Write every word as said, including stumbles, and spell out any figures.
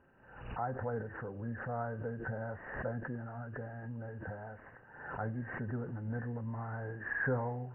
I played it for We Five, they passed. Spanky and Our Gang, they passed. I used to do it in the middle of my show.